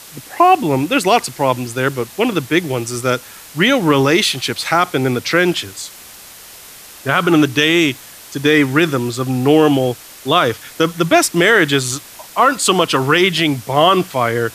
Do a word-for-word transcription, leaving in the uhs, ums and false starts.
the problem, there's lots of problems there, but one of the big ones is that real relationships happen in the trenches. They happen in the day-to-day rhythms of normal life. The, the best marriages aren't so much a raging bonfire